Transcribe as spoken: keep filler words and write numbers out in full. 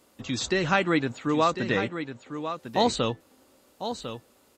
to stay hydrated throughout the day. Also, also,